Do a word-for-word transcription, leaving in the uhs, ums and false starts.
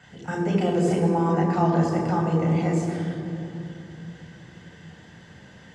I'm thinking of a single mom that called us, that called me, that has